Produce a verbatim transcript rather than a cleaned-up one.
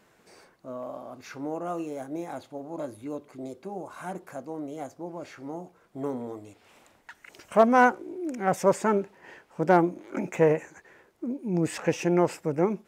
شماره همه اسباب را زیاد کنید تو هر کدام این اسباب شما نمونید. خب من اساسا خودم که موسیقی شناس بودم